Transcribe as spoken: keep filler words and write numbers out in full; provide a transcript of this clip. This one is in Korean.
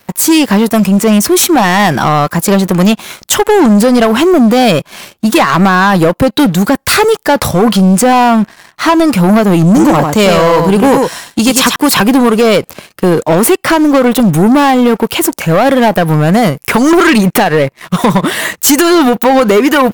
같이 가셨던 굉장히 소심한 어, 같이 가셨던 분이 초보 운전이라고 했는데 이게 아마 옆에 또 누가 타니까 더 긴장하는 경우가 더 있는 것 같아요. 같아요. 그리고, 그리고 이게, 이게 자꾸 자기도 모르게 그 어색한 거를 좀 무마하려고 계속 대화를 하다 보면은 경로를 이탈해. 지도도 못 보고 내비도 못